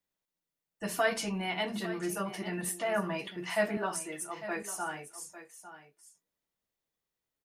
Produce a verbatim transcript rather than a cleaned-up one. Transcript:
The fighting near Engen resulted in a stalemate with heavy losses on both sides.